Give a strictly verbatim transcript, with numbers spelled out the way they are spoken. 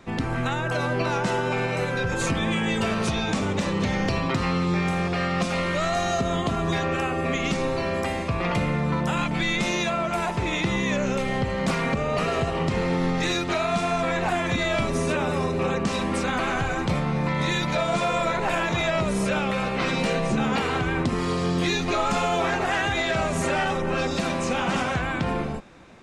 I don't mind if it's really what you wanna do. Oh, without me, I'll be alright here. Oh, you go and have yourself a good time. You go and have yourself a good time. You go and have yourself a good time.